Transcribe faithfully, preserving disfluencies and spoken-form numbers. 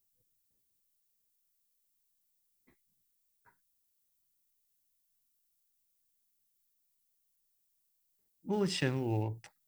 目前我